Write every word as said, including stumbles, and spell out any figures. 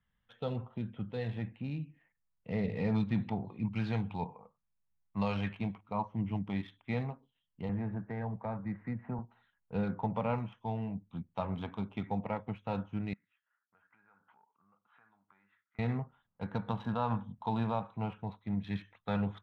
questão que tu tens aqui é, é do tipo, e por exemplo, nós aqui em Portugal somos um país pequeno e às vezes até é um bocado difícil eh, compararmos com, porque estamos aqui a comparar com os Estados Unidos. Mas, por exemplo, sendo um país pequeno, a capacidade de qualidade que nós conseguimos exportar no